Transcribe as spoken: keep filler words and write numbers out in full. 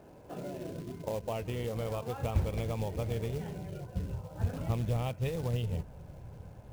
और पार्टी हमें वापस काम करने का मौका दे रही है। हम जहाँ थे वहीं हैं।